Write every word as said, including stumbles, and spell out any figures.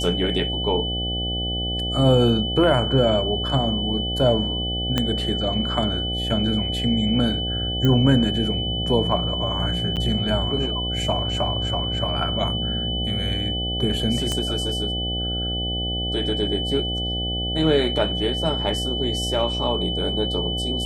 真有一点不够。呃，对啊，对啊，我看我在那个帖子上看了，像这种清明闷入闷的这种做法的话，还是尽量少、嗯、少少少少来吧，因为对身体是是是是是，对对对对，就因为感觉上还是会消耗你的那种精